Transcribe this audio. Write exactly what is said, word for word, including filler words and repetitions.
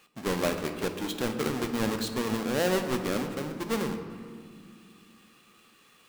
Golightly kept his temper and began explaining all over again from the beginning.